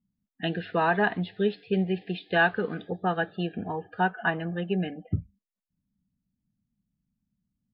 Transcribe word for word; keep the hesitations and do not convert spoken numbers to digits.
Ein Geschwader entspricht hinsichtlich Stärke und operativem Auftrag einem Regiment.